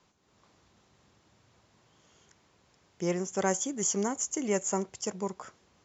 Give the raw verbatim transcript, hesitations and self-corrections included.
первенство россии до семнадцати лет санкт петербург